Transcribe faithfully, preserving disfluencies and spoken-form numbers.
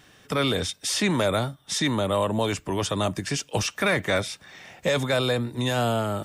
Τρελές. Σήμερα, σήμερα ο αρμόδιος υπουργός ανάπτυξης, ο Σκρέκας, έβγαλε μια